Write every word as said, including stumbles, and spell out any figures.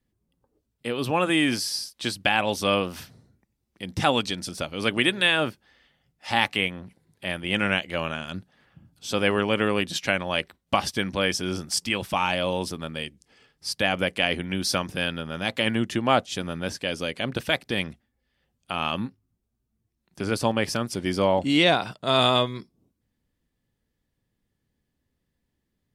it was one of these just battles of intelligence and stuff. It was like we didn't have hacking and the internet going on, so they were literally just trying to like bust in places and steal files, and then they stab that guy who knew something, and then that guy knew too much, and then this guy's like, I'm defecting. Um, does this all make sense? Are these all? Yeah. Um,